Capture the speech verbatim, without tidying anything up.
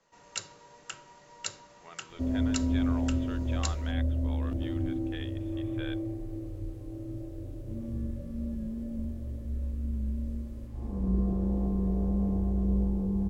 When Lieutenant General Sir John Maxwell reviewed his case, he said,